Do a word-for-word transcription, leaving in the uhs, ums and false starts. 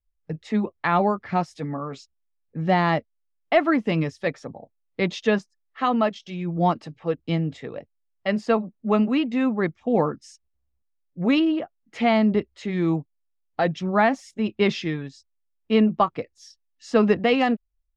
to our customers that everything is fixable. It's just how much do you want to put into it? And so when we do reports, we tend to address the issues in buckets so that they understand